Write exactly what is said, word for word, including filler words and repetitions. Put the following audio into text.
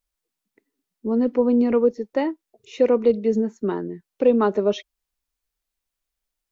Вони повинні робити те, що роблять бізнесмени – приймати важкі